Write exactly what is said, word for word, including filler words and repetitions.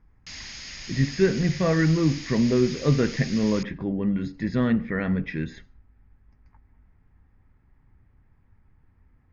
It is certainly far removed from those other technological wonders designed for amateurs.